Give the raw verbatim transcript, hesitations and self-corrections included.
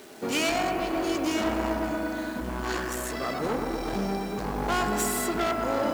День не день, ах, свобода, ах, свобода.